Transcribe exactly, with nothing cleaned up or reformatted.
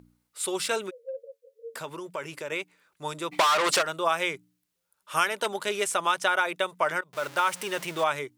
Social media ते ख़बरूं पढ़ी करे मुंहिंजो पारो चढ़ंदो आहे। हाणे त मूंखे इहे समाचार आइटम पढ़णु बर्दाश्त ई न थींदो आहे।